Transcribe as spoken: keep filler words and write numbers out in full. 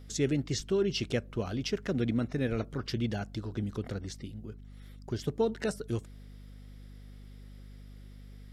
sia eventi storici che attuali, cercando di mantenere l'approccio didattico che mi contraddistingue. Questo podcast è